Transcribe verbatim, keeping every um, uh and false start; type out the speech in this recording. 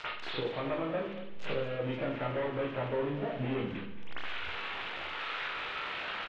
So fundamental uh, we can control by controlling the D M P.